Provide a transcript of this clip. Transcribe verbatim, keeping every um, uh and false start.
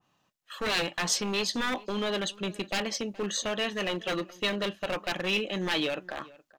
Fue, asimismo, uno de los principales impulsores de la introducción del ferrocarril en Mallorca.